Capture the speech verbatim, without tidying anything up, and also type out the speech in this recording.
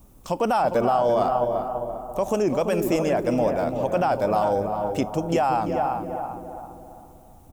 เขาก็ด่าแต่เราอ่ะก็คนอื่นก็เป็นซีเนียร์กันหมดอ่ะเขาก็ด่าแต่เราผิดทุกอย่าง